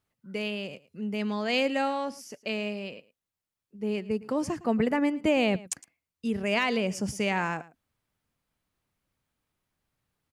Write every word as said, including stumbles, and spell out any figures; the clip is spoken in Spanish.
de, de modelos, eh, de, de cosas completamente irreales, o sea...